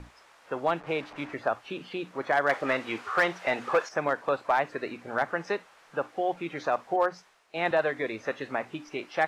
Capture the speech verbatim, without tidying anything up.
the one-page Future Self cheat sheet, which I recommend you print and put somewhere close by so that you can reference it, the full Future Self course, and other goodies such as my Peakscape checklist,